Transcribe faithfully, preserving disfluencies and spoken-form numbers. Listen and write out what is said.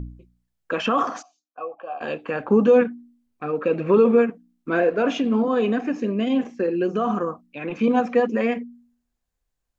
كشخص او ككودر او كديفلوبر ما يقدرش ان هو ينافس الناس اللي ظاهره. يعني في ناس كده تلاقيها